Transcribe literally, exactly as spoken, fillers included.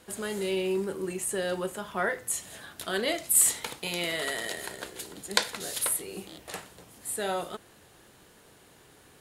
That's my name, Lisa, with a heart on it. And let's see. So